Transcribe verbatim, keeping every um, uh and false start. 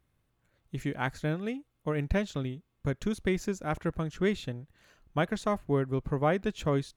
If you accidentally or intentionally put two spaces after punctuation, Microsoft Word will provide the choice